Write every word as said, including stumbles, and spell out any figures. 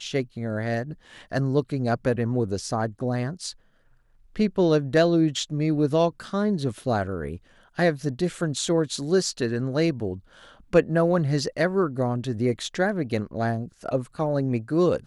shaking her head and looking up at him with a side glance. "People have deluged me with all kinds of flattery. I have the different sorts listed and labeled, but no one has ever gone to the extravagant length of calling me good.